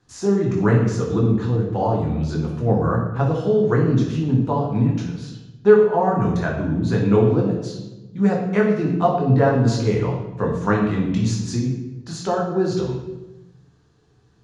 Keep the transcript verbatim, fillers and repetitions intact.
Surrey drinks of lemon-colored volumes in the former have the whole range of human thought and interest. There are no taboos and no limits. You have everything up and down the scale, from frank indecency to stark wisdom.